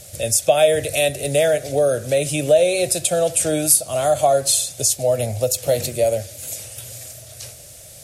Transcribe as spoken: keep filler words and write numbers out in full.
inspired and inerrant word. May he lay its eternal truths on our hearts this morning. Let's pray together.